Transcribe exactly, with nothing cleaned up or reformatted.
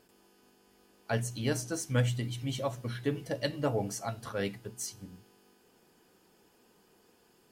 Als erstes möchte ich mich auf bestimmte Änderungsanträge beziehen.